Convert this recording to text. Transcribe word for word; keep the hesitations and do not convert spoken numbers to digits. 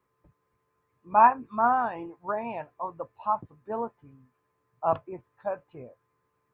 My mind ran over the possibilities of its content.